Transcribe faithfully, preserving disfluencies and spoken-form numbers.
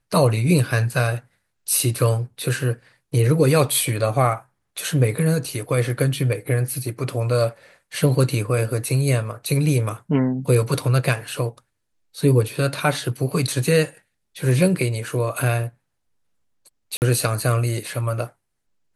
道理蕴含在其中。就是你如果要取的话，就是每个人的体会是根据每个人自己不同的生活体会和经验嘛、经历嘛，嗯会有不同的感受。所以我觉得他是不会直接就是扔给你说，哎，就是想象力什么的。